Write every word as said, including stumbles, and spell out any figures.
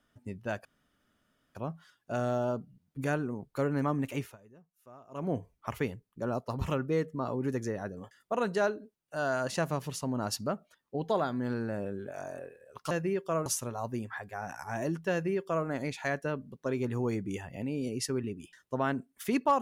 الذاكره. آه قال قالوا لنا ما منك اي فائده، فرموه حرفيا، قالوا اطلع برا البيت ما وجودك زي عدمه. فالرجال آه شافها فرصه مناسبه وطلع من القرية ذي وقرر القصر العظيم حق عائلته ذي، وقرر انه يعيش حياته بالطريقه اللي هو يبيها، يعني يسوي اللي يبيه. طبعا في بارت